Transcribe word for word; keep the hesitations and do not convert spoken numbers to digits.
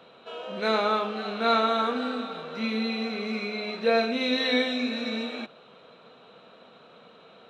নাম নাম দি জানি